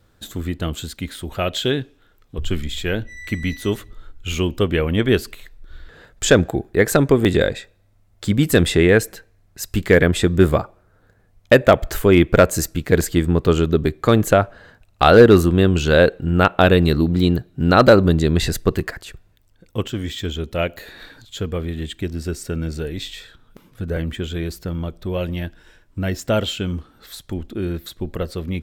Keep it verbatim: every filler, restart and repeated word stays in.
Witam wszystkich słuchaczy, oczywiście kibiców żółto-biało-niebieskich. Przemku, jak sam powiedziałeś, kibicem się jest, speakerem się bywa. Etap twojej pracy speakerskiej w motorze dobiegł końca, ale rozumiem, że na arenie Lublin nadal będziemy się spotykać. Oczywiście, że tak. Trzeba wiedzieć, kiedy ze sceny zejść. Wydaje mi się, że jestem aktualnie najstarszym współ, współpracownikiem